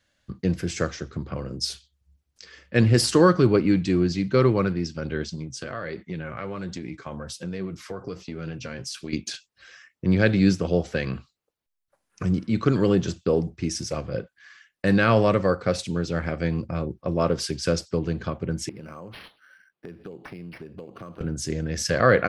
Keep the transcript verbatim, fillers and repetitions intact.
infrastructure components. And historically, what you'd do is you'd go to one of these vendors and you'd say, all right, you know, I want to do e-commerce, and they would forklift you in a giant suite, and you had to use the whole thing, and you couldn't really just build pieces of it. And now a lot of our customers are having a, a lot of success building competency in-house. They've built teams, they've built competency, and they say, all right,